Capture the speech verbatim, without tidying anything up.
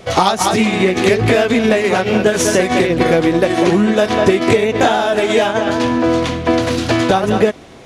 ஆஸ்தியை கேட்கவில்லை, அந்தஸ்தை கேட்கவில்லை, உள்ளத்தை கேட்டாரையா தங்க